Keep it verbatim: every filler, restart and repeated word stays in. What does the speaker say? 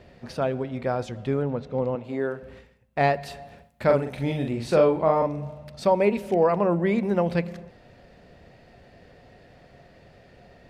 I'm excited what you guys are doing, what's going on here at Covenant Community. So um, Psalm eighty-four, I'm going to read and then I'll take